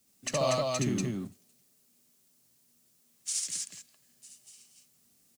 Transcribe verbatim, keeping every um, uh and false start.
Talk to.